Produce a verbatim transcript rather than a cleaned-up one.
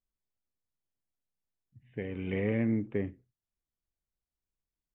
Excelente.